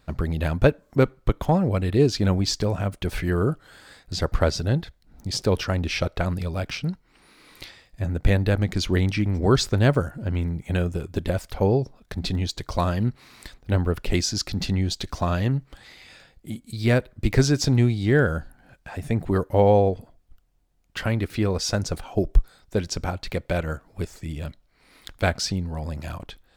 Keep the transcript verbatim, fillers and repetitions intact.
I'm bringing down. But, but, but calling what it is, you know, we still have De Fuhrer as our president. He's still trying to shut down the election. And the pandemic is raging worse than ever. I mean, you know, the, the death toll continues to climb. The number of cases continues to climb. Yet, because it's a new year, I think we're all trying to feel a sense of hope that it's about to get better with the uh, vaccine rolling out.